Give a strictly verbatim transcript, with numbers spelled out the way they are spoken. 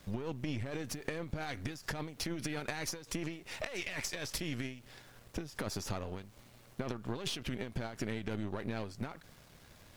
will be headed to Impact this coming Tuesday on Access T V, A X S T V, to discuss his title win. Now, the relationship between Impact and A E W right now is not